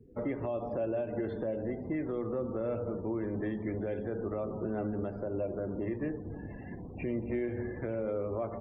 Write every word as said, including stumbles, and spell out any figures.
Bir hadisələr göstərdi ki, doğrudan da bu indi gündəlikdə duran önemli məsələlərdən biridir. Çünki e,